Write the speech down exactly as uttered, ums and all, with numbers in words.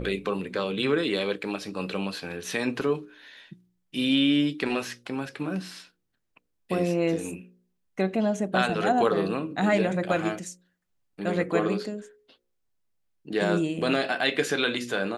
pedir por Mercado Libre y a ver qué más encontramos en el centro. Y qué más, qué más, qué más. Pues Este, creo que no se ah, pasa los nada, recuerdos, pero... ¿no? Ajá, y los Ya, ajá, recuerditos. Los los recuerdos. recuerditos. Ya, Y bueno, hay hay que hacer la lista, ¿no?